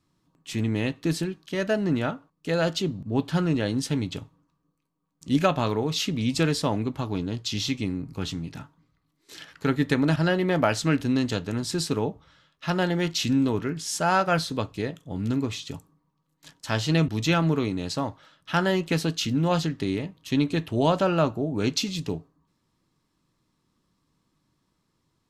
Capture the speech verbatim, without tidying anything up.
주님의 뜻을 깨닫느냐 깨닫지 못하느냐인 셈이죠. 이가 바로 십이 절에서 언급하고 있는 지식인 것입니다. 그렇기 때문에 하나님의 말씀을 듣는 자들은 스스로 하나님의 진노를 쌓아갈 수밖에 없는 것이죠. 자신의 무지함으로 인해서 하나님께서 진노하실 때에 주님께 도와달라고 외치지도